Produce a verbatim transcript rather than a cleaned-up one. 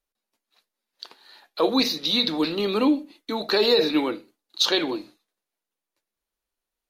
Awit-d yid-wen imru i ukayad-nwen, ttxil-wen.